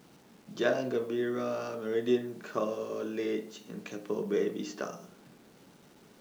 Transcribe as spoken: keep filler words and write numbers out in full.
Jalan Gembira Meridian College and Keppel Bay Vista